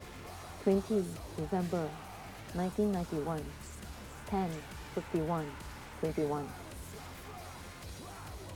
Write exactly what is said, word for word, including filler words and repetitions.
twenty November nineteen ninety-one, ten fifty-one twenty-one.